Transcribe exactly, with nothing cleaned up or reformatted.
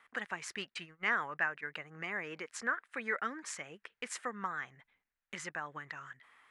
But if I speak to you now about your getting married, it's not for your own sake, it's for mine," Isabel went on.